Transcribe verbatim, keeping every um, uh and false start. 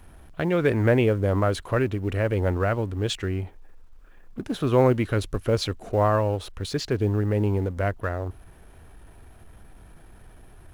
I know that in many of them I was credited with having unraveled the mystery, but this was only because Professor Quarles persisted in remaining in the background.